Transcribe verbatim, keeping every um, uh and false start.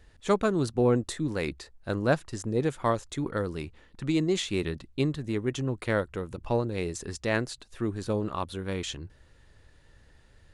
Chopin was born too late and left his native hearth too early to be initiated into the original character of the Polonaise as danced through his own observation.